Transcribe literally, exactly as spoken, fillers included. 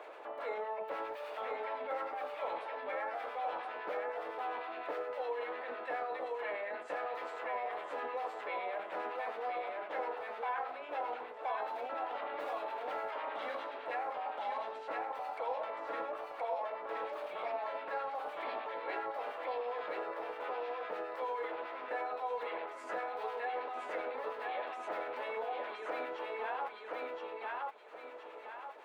Reaching out, reaching out.